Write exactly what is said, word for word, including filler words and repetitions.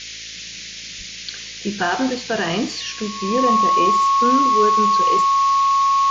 Die Farben des Vereins Studierender Espen wurden zuerst